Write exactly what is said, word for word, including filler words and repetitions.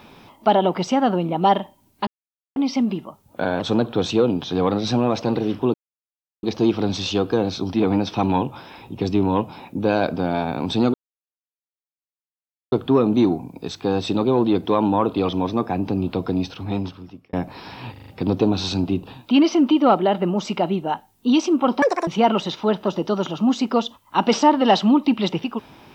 para lo que se ha dado en llamar actuaciones en vivo. Uh, són actuacions, llavors ens sembla bastant ridícul aquesta diferenciació que últimament es fa molt i que es diu molt d'un senyor que actua en viu. És que si no, què vol dir actuar en mort? I els morts no canten ni toquen instruments, vull dir que, que no té massa sentit. Tiene sentido hablar de música viva y es importante potenciar los esfuerzos de todos los músicos a pesar de las múltiples dificultades.